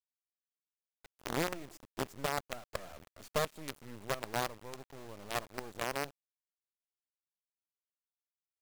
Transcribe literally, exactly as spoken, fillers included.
Really, it's, it's not that bad, especially if you've run a lot of vertical and a lot of horizontal.